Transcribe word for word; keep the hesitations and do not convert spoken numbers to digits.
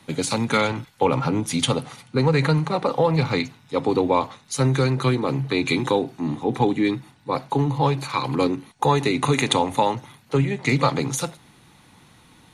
嘅新疆，布林肯指出啊，令我哋更加不安嘅係有報道話，新疆居民被警告唔好抱怨或公開談論該地區嘅狀況。對於幾百名失